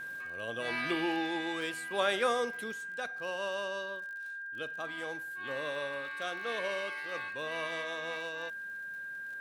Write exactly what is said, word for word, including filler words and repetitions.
Rendons-nous et soyons tous d'accord, le pavillon flotte à notre bord.